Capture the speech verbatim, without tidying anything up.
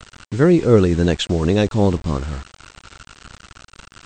Very early the next morning I called upon her.